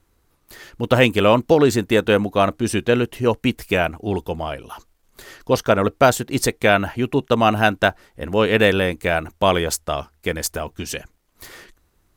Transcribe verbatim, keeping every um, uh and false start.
Mutta henkilö on poliisin tietojen mukaan pysytellyt jo pitkään ulkomailla. Koska en ole päässyt itsekään jututtamaan häntä, en voi edelleenkään paljastaa, kenestä on kyse.